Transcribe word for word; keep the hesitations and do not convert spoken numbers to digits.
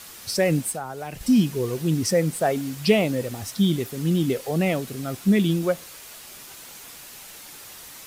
senza l'articolo, quindi senza il genere maschile, femminile o neutro in alcune lingue,